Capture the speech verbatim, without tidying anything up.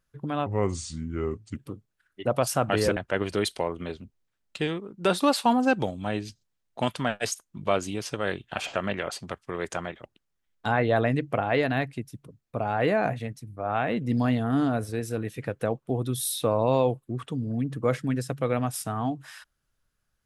como ela vazia, tipo. dá pra Acho saber que você ali. pega os dois polos mesmo. Que eu- das duas formas é bom, mas quanto mais vazia você vai achar melhor, assim, para aproveitar melhor. Ah, e além de praia, né? Que tipo, praia a gente vai de manhã, às vezes ali fica até o pôr do sol, curto muito, gosto muito dessa programação.